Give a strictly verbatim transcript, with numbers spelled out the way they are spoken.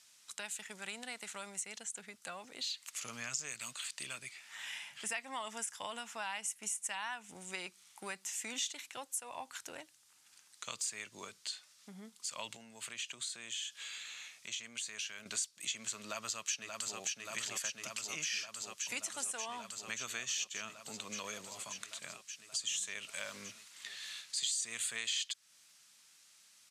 Ich darf dich über ihn reden. Ich freue mich sehr, dass du heute da bist. Ich freue mich auch sehr. Danke für die Einladung. Du, sag mal, auf einer Skala von eins bis zehn, wie gut fühlst du dich gerade so aktuell? Geht sehr gut. Mhm. Das Album, das frisch draussen ist, ist immer sehr schön. Das ist immer so ein Lebensabschnitt, Lebensabschnitt, Lebensabschnitt, Lebensabschnitt, Lebensabschnitt. Fühlt sich so an? Mega fest, ja. Und ein neuer, der anfängt. Ja. Es ist sehr, ähm, es ist sehr fest.